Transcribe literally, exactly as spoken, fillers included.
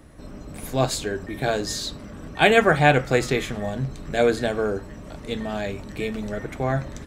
flustered because I never had a PlayStation one. That was never in my gaming repertoire.